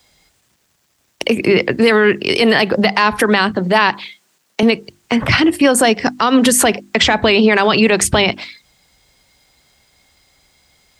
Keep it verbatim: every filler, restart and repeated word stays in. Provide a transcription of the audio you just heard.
they were in like the aftermath of that. And it, it kind of feels like I'm just like extrapolating here, and I want you to explain it.